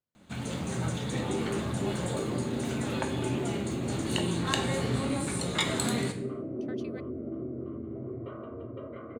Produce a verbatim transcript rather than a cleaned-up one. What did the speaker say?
Churchy